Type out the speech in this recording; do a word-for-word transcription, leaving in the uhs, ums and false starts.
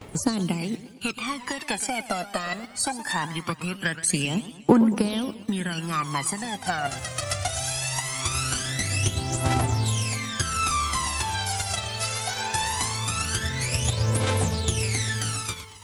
ซานไดเหตุให้เกิดกระแสต่อต้านสงครามอยู่ประเทศรัสเซียอุ่นแก้วมีรายงานมาเสนอทาง